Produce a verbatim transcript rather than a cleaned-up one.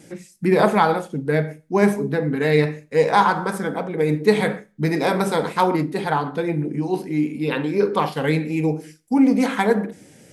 بيبقى قافل على نفسه الباب، واقف قدام مرايه، آه، قعد مثلا قبل ما ينتحر من الآن مثلا حاول ينتحر عن طريق انه يقص يعني يقطع شرايين ايده. كل دي حالات